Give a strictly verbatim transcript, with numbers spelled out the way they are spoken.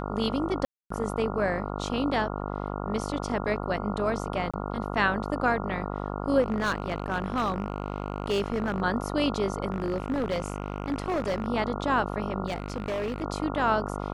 Leaving the dogs as they were, chained up, Mister Tebrick went indoors again and found the gardener, who had not yet gone home, gave him a month's wages in lieu of notice, and told him he had a job for him yet to bury the two dogs